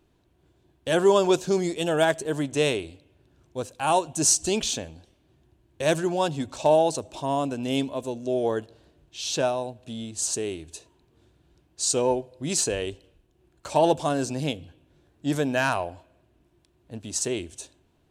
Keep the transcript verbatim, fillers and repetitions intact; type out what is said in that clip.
Everyone with whom you interact every day, without distinction, everyone who calls upon the name of the Lord shall be saved. So we say, call upon his name, even now, and be saved.